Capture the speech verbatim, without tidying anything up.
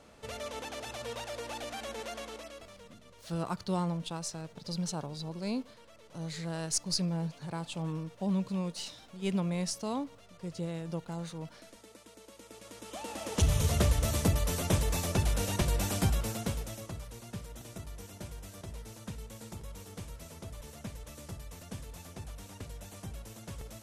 V aktuálnom čase, preto sme sa rozhodli, že skúsime hráčom ponúknuť jedno miesto, kde dokážu